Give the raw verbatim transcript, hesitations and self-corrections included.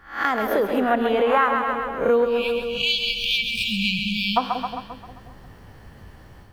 อ่านหนังสือพิมพ์วันนี้หรือยังรู้